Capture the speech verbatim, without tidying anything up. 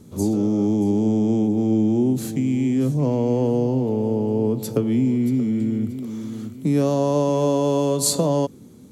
فيها طويل يا